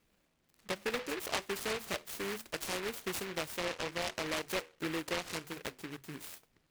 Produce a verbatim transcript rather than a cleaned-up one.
The Philippines officials had seized a Chinese fishing vessel over alleged illegal hunting activities.